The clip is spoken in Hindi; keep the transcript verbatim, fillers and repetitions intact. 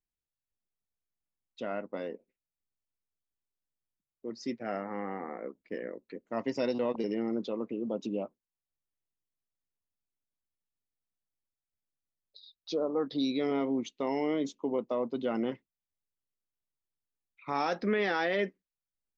चार पाए। कुर्सी था, हाँ ओके ओके, काफी सारे जवाब दे दिए मैंने, चलो ठीक है बच गया। चलो ठीक है मैं पूछता हूँ, इसको बताओ तो जाने। हाथ में आए